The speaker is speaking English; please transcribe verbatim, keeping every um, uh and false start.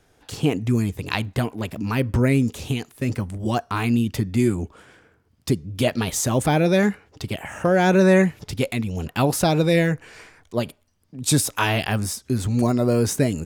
can't do anything. I don't like my brain can't think of what I need to do to get myself out of there, to get her out of there, to get anyone else out of there. Like just I, I was, it was one of those things.